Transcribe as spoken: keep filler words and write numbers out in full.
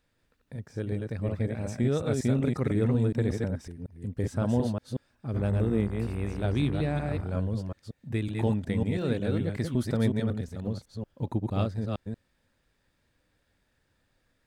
Excelente, Jorge. Ha sido, ha sido un recorrido muy interesante. Empezamos hablando de qué es la Biblia, hablamos del contenido de la Biblia, que es justamente lo que estamos ocupados en